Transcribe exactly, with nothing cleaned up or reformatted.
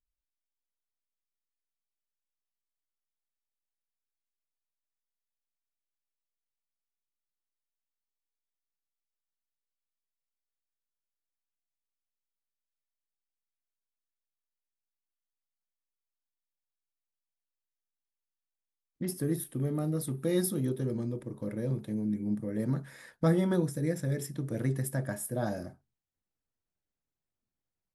Listo, listo. Tú me mandas su peso, yo te lo mando por correo, no tengo ningún problema. Más bien me gustaría saber si tu perrita está castrada.